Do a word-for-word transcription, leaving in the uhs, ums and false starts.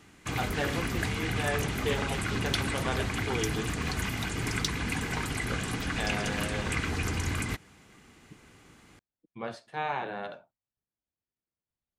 Até você quiser ter uma explicação para várias coisas. É... Mas, cara,